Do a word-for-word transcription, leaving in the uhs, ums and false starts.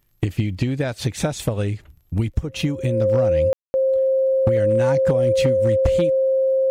If you do that successfully, we put you in the running. We are not going to repeat